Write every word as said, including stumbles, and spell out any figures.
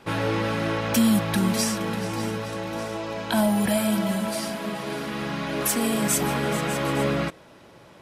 Titus, Aurelius, Caesar.